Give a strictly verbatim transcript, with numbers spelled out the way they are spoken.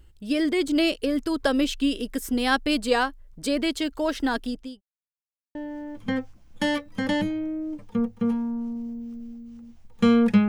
Yildiz ने इल्तुतमिश गी इक सनेहा भेजेआ, जेह्‌दे च घोशना कीती